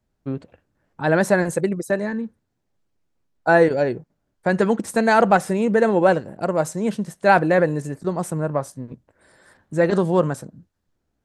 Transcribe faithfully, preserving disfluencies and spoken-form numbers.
كمبيوتر، على مثلا سبيل المثال يعني. ايوه ايوه. فانت ممكن تستنى اربع سنين بلا مبالغه، اربع سنين عشان تلعب اللعبه اللي نزلت لهم اصلا من اربع سنين، زي جاد اوف وور مثلا.